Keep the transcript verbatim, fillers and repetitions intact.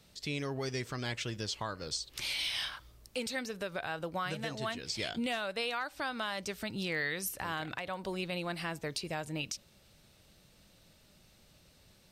sixteen, or were they from actually this harvest? In terms of the uh, the wine the vintages, that won? Yeah. No, they are from uh, different years. Okay. Um, I don't believe anyone has their two thousand eighteen.